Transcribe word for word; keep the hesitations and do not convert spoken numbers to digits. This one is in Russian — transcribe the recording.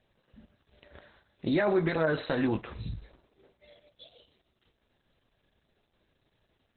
Я выбираю салют.